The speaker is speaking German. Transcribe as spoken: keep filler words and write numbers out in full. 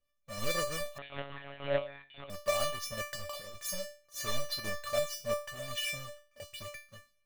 Mehrere im Bahn des Neptun kreuzen zählen zu den transneptunischen Objekten.